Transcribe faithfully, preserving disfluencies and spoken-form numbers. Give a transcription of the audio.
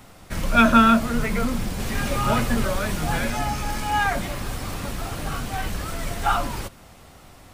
Uh-huh. Where do they go? Left to right, okay.